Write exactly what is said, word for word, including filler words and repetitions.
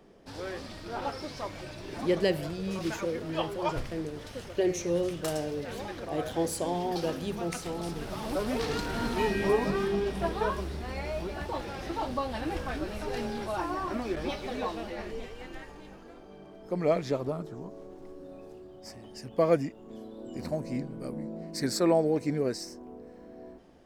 Il y a de la vie, les, choses, les enfants ils apprennent plein de choses, bah, à être ensemble, à vivre ensemble. Comme là, le jardin, tu vois, c'est, c'est le paradis. T'es tranquille, bah oui. C'est le seul endroit qui nous reste.